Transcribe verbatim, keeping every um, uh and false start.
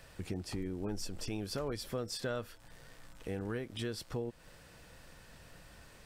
looking to win some teams. Always fun stuff. And Rick just pulled